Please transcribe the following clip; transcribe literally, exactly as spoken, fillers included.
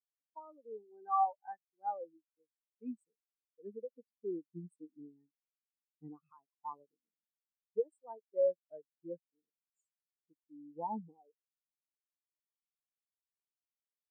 quality when all actuality is just decent. There's a difference between a decent man and a high quality man. Just like there's a difference between Walmart